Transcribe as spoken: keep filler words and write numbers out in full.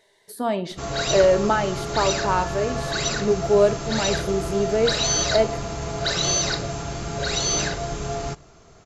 Ações uh, mais palpáveis no corpo, mais visíveis, uh,